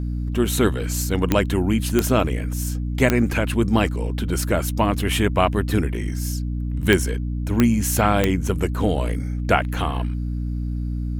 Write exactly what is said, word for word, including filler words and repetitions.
After service and would like to reach this audience, get in touch with Michael to discuss sponsorship opportunities. Visit three sides of the coin dot com.